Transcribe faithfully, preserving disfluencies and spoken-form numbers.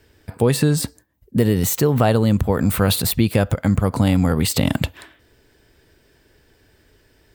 voices, that it is still vitally important for us to speak up and proclaim where we stand.